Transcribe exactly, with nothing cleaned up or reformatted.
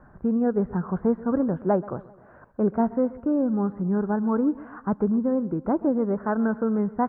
Patrocinio de San José sobre los laicos. El caso es que Monseñor Balmori ha tenido el detalle de dejarnos un mensaje